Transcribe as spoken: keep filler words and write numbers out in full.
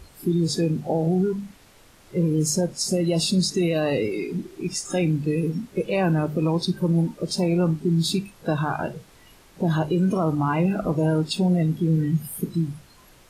følgesvøm overhovedet. Øh, så, så jeg synes, det er øh, ekstremt øh, beærende at få lov til at komme ind og tale om det musik, der har, der har ændret mig og været toneangivende, fordi